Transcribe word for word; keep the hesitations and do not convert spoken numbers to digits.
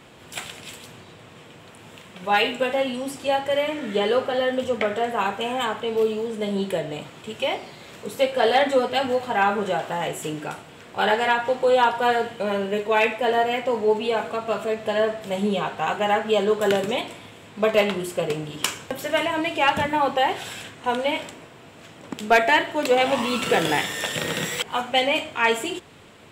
White butter use किया करें, yellow colour में जो बटर्स आते हैं आपने वो यूज़ नहीं करने, ठीक है। उससे कलर जो होता है वो ख़राब हो जाता है आइसिंग का। और अगर आपको कोई आपका रिक्वायर्ड कलर है तो वो भी आपका परफेक्ट कलर नहीं आता अगर आप येलो कलर में बटर यूज़ करेंगी। सबसे पहले हमें क्या करना होता है, हमने बटर को जो है वो बीट करना है। अब मैंने आइसिंग